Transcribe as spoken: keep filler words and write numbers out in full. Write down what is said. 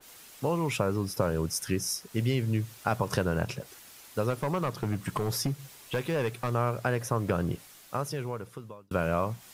Bonjour chers auditeurs et auditrices et bienvenue à Portrait d'un athlète. Dans un format d'entrevue plus concis, j'accueille avec honneur Alexandre Gagné, ancien joueur de football du Val-d'Or